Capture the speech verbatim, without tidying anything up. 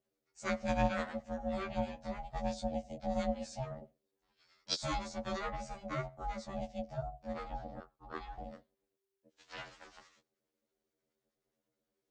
Se accederá al formulario electrónico de solicitud de admisión. Solo se podrá presentar una solicitud por alumno o alumna.